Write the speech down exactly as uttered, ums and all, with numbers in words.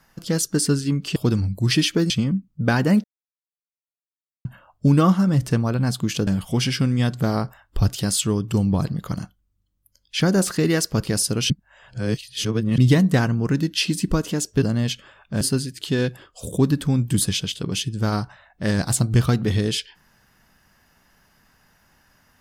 پادکست بسازیم که خودمون گوشش بدیم، بعداً اونا هم احتمالاً از گوش دادن خوششون میاد و پادکست رو دنبال میکنن. شاید از خیلی از پادکستراش میگن در مورد چیزی پادکست بدنش بسازید که خودتون دوستش داشته باشید و اصلا بخواید بهش